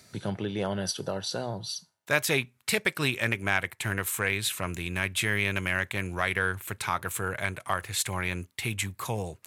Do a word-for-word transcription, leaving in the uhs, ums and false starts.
be completely honest with ourselves. That's a typically enigmatic turn of phrase from the Nigerian-American writer, photographer, and art historian Teju Cole.